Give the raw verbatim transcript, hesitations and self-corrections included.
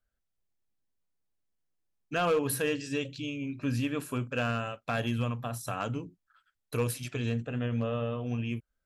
Não, eu só ia dizer que, inclusive, eu fui para Paris o ano passado, trouxe de presente para minha irmã um livro